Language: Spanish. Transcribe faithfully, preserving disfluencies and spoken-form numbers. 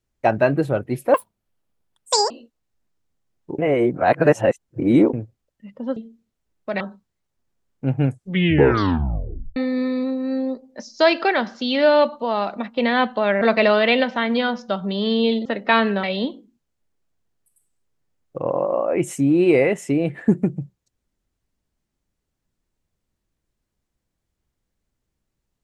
¿Cantantes o artistas? Sí. Ey, va, gracias a Steam. Estás así. Bueno. Ujú. Mm, soy conocido por, más que nada por lo que logré en los años dos mil, cercando ahí. Ay, sí, eh, sí.